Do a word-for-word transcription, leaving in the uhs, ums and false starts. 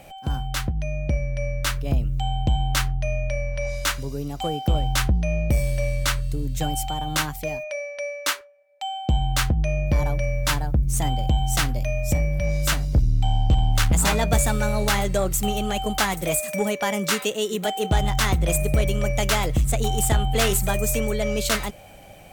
Ah. Game. Bugoy na koy-koy. Two joints parang mafia. Araw, araw, Sunday, Sunday, Sunday, Sunday. Nasa labas ang mga wild dogs, me and my compadres. Buhay parang G T A, iba't iba na address. Di pwedeng magtagal sa iisang place bago simulan mission at